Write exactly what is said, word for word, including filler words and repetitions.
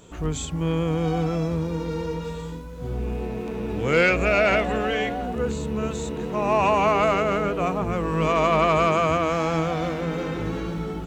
Christmas, with every Christmas card I write.